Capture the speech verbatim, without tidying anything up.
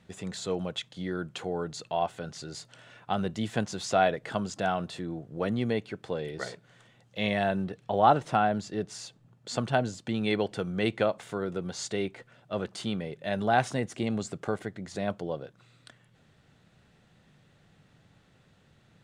I think so much geared towards offenses. On the defensive side, it comes down to when you make your plays. Right. And a lot of times it's sometimes it's being able to make up for the mistake of a teammate. And last night's game was the perfect example of it.